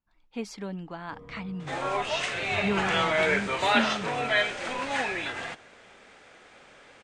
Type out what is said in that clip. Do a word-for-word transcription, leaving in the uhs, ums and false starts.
헤스론과 갈미, 요레드,